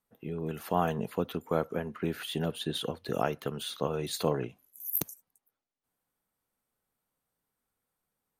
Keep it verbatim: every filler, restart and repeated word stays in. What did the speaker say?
You will find a photograph and brief synopsis of the item's story.